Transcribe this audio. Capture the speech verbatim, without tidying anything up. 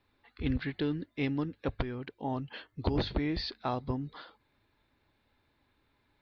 In return, Amon appeared on Ghostface's album,